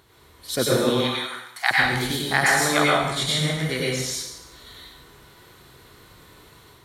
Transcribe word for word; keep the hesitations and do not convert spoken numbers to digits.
So the lawyer tapped the key fastly off the chin of his.